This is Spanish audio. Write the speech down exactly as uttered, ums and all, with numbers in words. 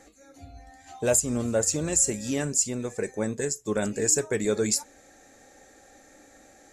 Las inundaciones seguían siendo frecuentes durante ese periodo histórico.